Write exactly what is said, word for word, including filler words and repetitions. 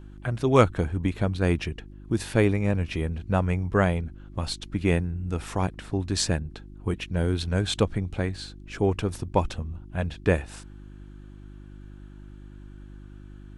and the worker who becomes aged, with failing energy and numbing brain, must begin the frightful descent, which knows no stopping place short of the bottom and death.